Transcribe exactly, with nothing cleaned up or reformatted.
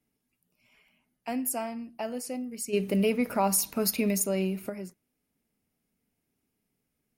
Ensign Ellison received the Navy Cross posthumously for his